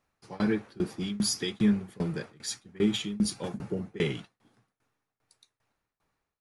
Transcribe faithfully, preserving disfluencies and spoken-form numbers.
referred to themes taken from the excavations of Pompeii.